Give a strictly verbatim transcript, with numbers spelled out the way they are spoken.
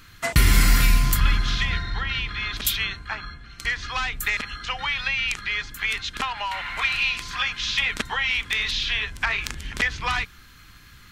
Sleep shit, breathe this shit. Ay, it's like that till we leave this bitch. Come on, we eat, sleep shit, breathe this shit. Ay, it's like